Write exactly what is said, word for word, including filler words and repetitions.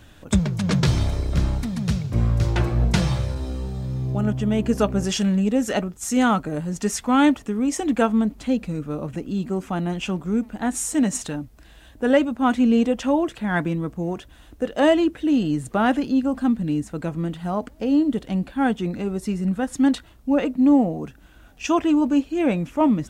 One of Jamaica's opposition leaders, Edward Seaga, has described the recent government takeover of the Eagle Financial Group as sinister. The Labour Party leader told Caribbean Report that early pleas by the Eagle companies for government help aimed at encouraging overseas investment were ignored. Shortly we'll be hearing from Mister